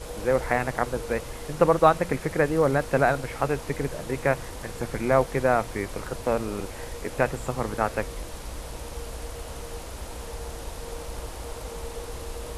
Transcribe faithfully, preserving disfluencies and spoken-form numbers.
ازاي والحياه هناك عامله ازاي. انت برضو عندك الفكره دي ولا انت لا مش حاطط فكره امريكا نسافر لها وكده في في الخطه ال- بتاعه السفر بتاعتك؟